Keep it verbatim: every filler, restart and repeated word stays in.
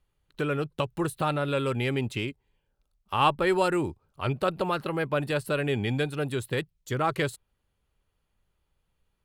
వ్యక్తులను తప్పుడు స్థానాలలో నియమించి, ఆపై వారు అంతంత మాత్రమే పని చేస్తారని నిందించడం చూస్తే చిరాకేస్తోంది.